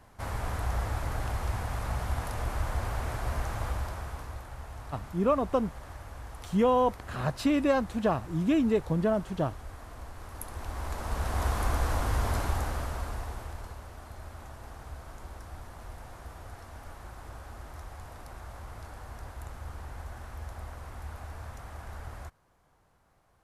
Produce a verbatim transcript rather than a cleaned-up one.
이런 어떤 기업 가치에 대한 투자, 이게 이제 건전한 투자.